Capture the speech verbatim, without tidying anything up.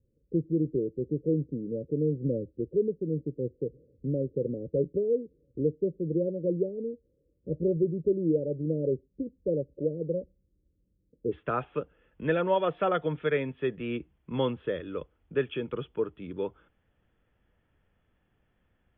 che si ripete, che continua, che non smette, come se non si fosse mai fermata. E poi lo stesso Adriano Galliani ha provveduto lui a radunare tutta la squadra e staff nella nuova sala conferenze di Monsello del centro sportivo.